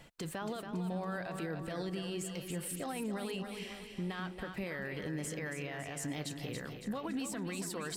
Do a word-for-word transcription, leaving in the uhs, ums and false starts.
Develop, Develop more of your abilities if you're feeling really not prepared in this area as an educator. What would be some resources